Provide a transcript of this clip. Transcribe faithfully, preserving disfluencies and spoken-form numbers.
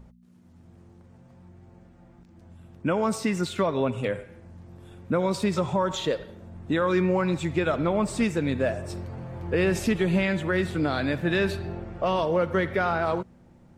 No one sees the struggle in here. No one sees the hardship, the early mornings you get up. No one sees any of that. They just see if your hands raised or not. And if it is, oh, what a great guy.